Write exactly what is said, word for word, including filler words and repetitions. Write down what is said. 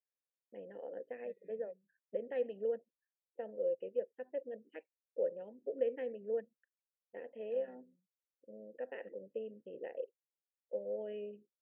này nọ nọ chai thì bây giờ đến tay mình luôn. Xong rồi cái việc sắp xếp ngân sách của nhóm cũng đến tay mình luôn. Đã thế, ơ, À. ừm, các bạn cùng team thì lại ôi!